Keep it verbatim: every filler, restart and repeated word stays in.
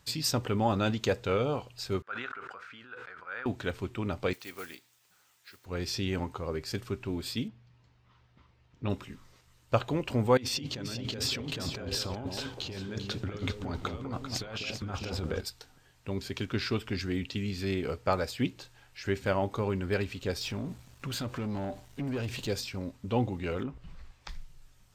Si simplement un indicateur, ça ne veut pas dire que le profil est vrai ou que la photo n'a pas été volée. Je pourrais essayer encore avec cette photo aussi. Non plus. Par contre, on voit ici qu'il y a une indication qui est intéressante, qui est netlog point com slash marthathebest. Donc c'est quelque chose que je vais utiliser euh, par la suite. Je vais faire encore une vérification, tout simplement une vérification dans Google.